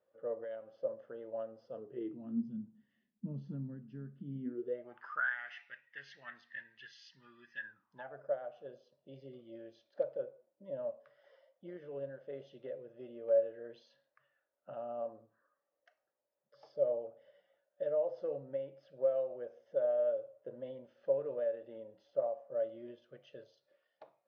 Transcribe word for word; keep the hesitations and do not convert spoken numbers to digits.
programs, some free ones, some paid ones, and most of them were jerky or they would crash, but this one's been just smooth and never crashes, easy to use. It's got the, you know, usual interface you get with video editors. Um, so it also mates well with uh, the main photo editing software I use, which is